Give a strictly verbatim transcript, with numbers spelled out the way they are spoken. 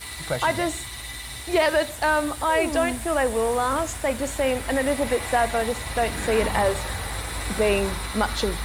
Question. I just, yeah, that's, um, I mm. don't feel they will last. They just seem, and a little bit sad, but I just don't see it as being much of